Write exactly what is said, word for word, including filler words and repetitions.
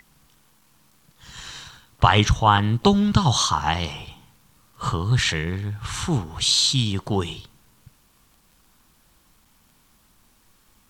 百川东到海，何时复西归？